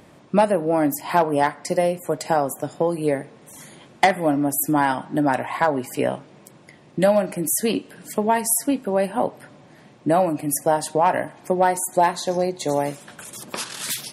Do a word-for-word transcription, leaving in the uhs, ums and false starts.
Mother warns how we act today foretells the whole year. Everyone must smile no matter how we feel. No one can sweep, for why sweep away hope? No one can splash water, for why splash away joy?